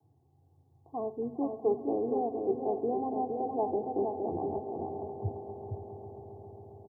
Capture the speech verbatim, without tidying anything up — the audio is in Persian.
ترویج توسعه اقتصادی مناسب و بهداشت مناسب